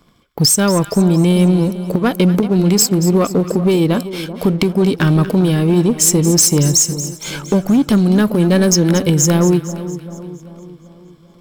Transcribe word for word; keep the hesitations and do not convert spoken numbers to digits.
ku ssaawa kumi n'emu kuba ebbugumu lisuubirwa okubeera ku diguli amakumi abiri Celsius okuyita mu nnaku endala zonna eza wiiki.